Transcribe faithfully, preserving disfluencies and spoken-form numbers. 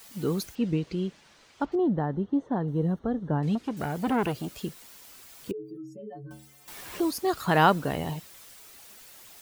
दोस्त की बेटी अपनी दादी की सालगिरह पर गाने के बाद रो रही थी क्योंकि उसे लगा कि उसने खराब गाया है।